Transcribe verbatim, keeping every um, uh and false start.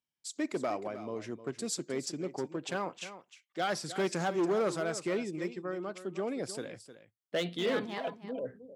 Speak about why Moser participates in the Corporate Challenge. Guys, it's great to have you with us on Ask Yeti, and thank you very much for joining us today. Thank you.